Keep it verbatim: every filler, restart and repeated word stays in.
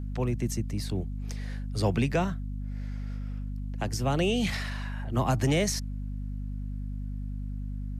politici tí sú z obliga, takzvaný. No a dnes